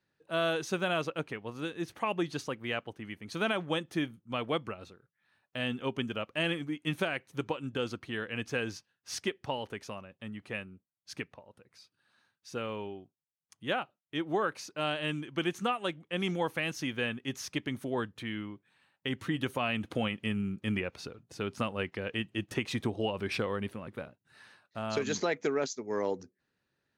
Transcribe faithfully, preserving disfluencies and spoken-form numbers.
Uh, so then I was like, okay, well, it's probably just like the Apple T V thing. So then I went to my web browser and opened it up. And it, in fact, the button does appear and it says skip politics on it. And you can skip politics. So yeah, it works. Uh, and but it's not like any more fancy than it's skipping forward to a predefined point in, in the episode. So it's not like uh, it, it takes you to a whole other show or anything like that. Um, so just like the rest of the world,